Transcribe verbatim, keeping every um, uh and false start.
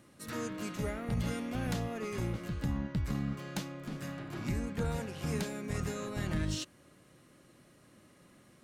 Would be drowned in my audio. You don't hear me though when I sh